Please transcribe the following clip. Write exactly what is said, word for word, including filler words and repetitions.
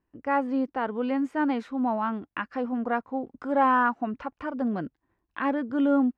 गाज्रि टारबुलेन्स जानाय समाव आं आखाइ हमग्राखौ गोरा हमथाबथारदोंमोन आरो गोलोमफ्रुजोबदोंमोन।